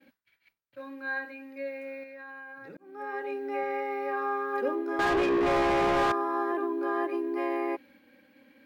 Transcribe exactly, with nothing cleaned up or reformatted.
Dungaringeya, dungaringeya, dungaringeya, dungaringeya.